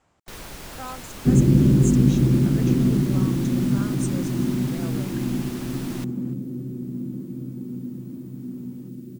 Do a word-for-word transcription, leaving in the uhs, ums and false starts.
Prague's present main station originally belonged to the Franz Josef railway company.